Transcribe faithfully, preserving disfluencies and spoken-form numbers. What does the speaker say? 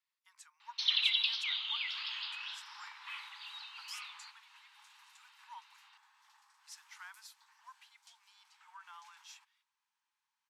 into more people's hands on what they did is the right way. I'm seeing too many people do it the wrong way. He said, Travis, more people need your knowledge.